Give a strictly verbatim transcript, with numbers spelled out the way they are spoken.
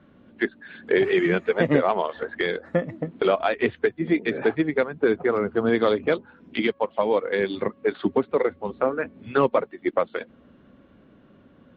Evidentemente, vamos, es que lo, específic, específicamente decía la Organización Médica Colegial y que por favor el, el supuesto responsable no participase.